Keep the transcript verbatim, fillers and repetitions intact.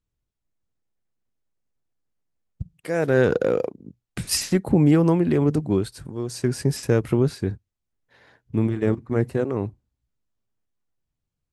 Cara, se comi, eu não me lembro do gosto. Vou ser sincero pra você. Não me lembro como é que é, não.